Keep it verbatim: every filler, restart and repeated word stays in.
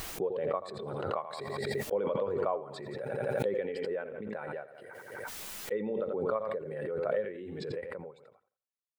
vuoteen kaksituhattakaksi, olivat ohi kauan sitten, eikä niistä jäänyt mitään jälkiä. Ei muuta kuin katkelmia, joita eri ihmiset ehkä muistavat.